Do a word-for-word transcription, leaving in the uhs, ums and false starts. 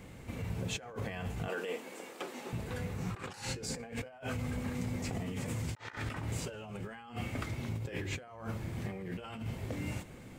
the shower pan underneath. Disconnect that, and you can set it on the ground, take your shower, and when you're done,